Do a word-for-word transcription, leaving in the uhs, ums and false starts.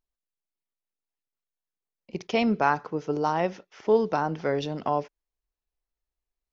It came back with a live, full band version of